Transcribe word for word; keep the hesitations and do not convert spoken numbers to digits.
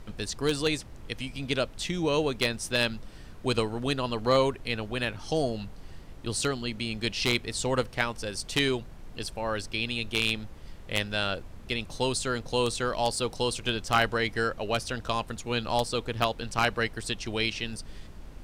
Memphis Grizzlies. If you can get up two oh against them with a win on the road and a win at home, you'll certainly be in good shape. It sort of counts as two as far as gaining a game and uh, getting closer and closer, also closer to the tiebreaker. A Western Conference win also could help in tiebreaker situations.